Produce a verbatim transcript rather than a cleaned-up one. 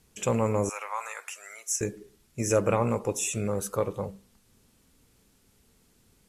Umieszczono na zerwanej okiennicy i zabrano pod silną eskortą.